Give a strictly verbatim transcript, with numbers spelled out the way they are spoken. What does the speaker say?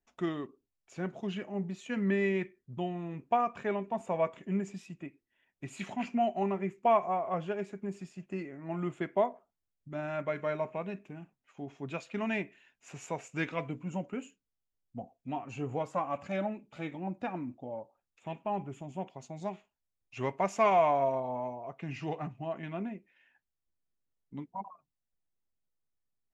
que c'est un projet ambitieux, mais dans pas très longtemps, ça va être une nécessité. Et si franchement, on n'arrive pas à, à gérer cette nécessité, et on ne le fait pas, ben bye bye la planète, hein. Il faut, faut dire ce qu'il en est. Ça, ça se dégrade de plus en plus. Bon, moi, je vois ça à très long, très grand terme, quoi. cent ans, deux cents ans, trois cents ans. Je vois pas ça à, à quinze jours, un mois, une année. Donc,